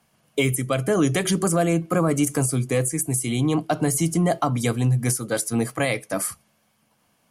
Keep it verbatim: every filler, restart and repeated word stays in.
Эти порталы также позволяют проводить консультации с населением относительно объявленных государственных проектов.